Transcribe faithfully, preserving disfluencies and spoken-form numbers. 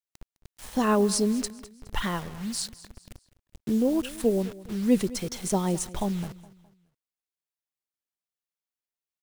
Thousand pounds? Lord Fawn riveted his eyes upon them.